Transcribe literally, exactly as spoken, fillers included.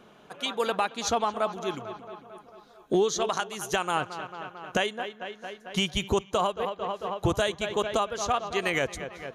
কি বলে বাকি সব আমরা বুঝে নেব, ও সব হাদিস জানা আছে, তাই না? কি কি করতে হবে, কোথায় কি করতে হবে সব জেনে গেছে।